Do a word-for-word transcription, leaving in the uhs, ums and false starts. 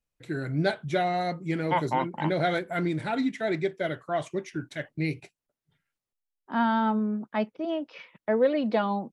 you're a nut job, you know, because I know how to, I mean, how do you try to get that across? What's your technique? Um, I think I really don't